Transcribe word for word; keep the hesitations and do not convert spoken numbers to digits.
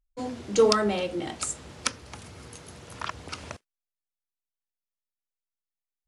door magnets.